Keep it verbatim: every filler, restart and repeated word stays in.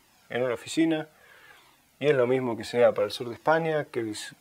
en una oficina. Y es lo mismo que sea para el sur de España, que